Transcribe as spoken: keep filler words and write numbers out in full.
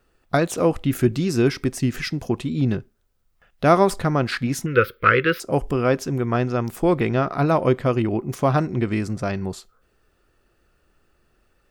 als auch die für diese spezifischen Proteine. Daraus kann man schließen, dass beides auch bereits im gemeinsamen Vorgänger aller Eukaryoten vorhanden gewesen sein muss.